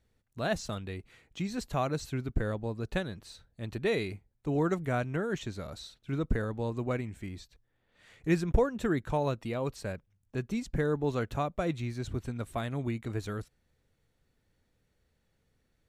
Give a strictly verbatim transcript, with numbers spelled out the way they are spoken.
Last Sunday, Jesus taught us through the parable of the tenants, and today, the Word of God nourishes us through the parable of the wedding feast. It is important to recall at the outset that these parables are taught by Jesus within the final week of his earth.